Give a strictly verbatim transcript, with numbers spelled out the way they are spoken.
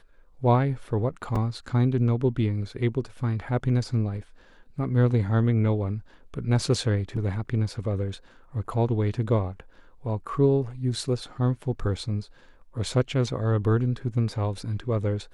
Why, for what cause, kind and noble beings, able to find happiness in life, not merely harming no one, but necessary to the happiness of others, are called away to God, while cruel, useless, harmful persons, or such as are a burden to themselves and to others,